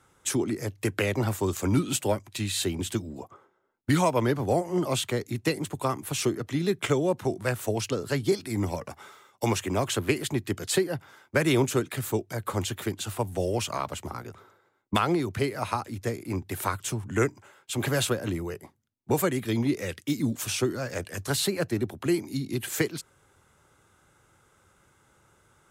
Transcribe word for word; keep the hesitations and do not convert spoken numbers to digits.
naturligt, at debatten har fået fornyet strøm de seneste uger. Vi hopper med på vognen og skal i dagens program forsøge at blive lidt klogere på, hvad forslaget reelt indeholder, og måske nok så væsentligt debattere, hvad det eventuelt kan få af konsekvenser for vores arbejdsmarked. Mange europæere har i dag en de facto løn, som kan være svær at leve af. Hvorfor er det ikke rimeligt, at E U forsøger at adressere dette problem i et fælles